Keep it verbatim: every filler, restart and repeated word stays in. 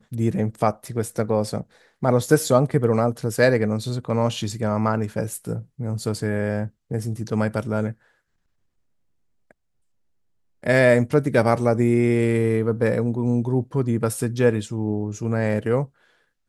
dire infatti questa cosa. Ma lo stesso anche per un'altra serie che non so se conosci, si chiama Manifest. Non so se ne hai sentito mai parlare. Eh, in pratica parla di, vabbè, un, un gruppo di passeggeri su, su un aereo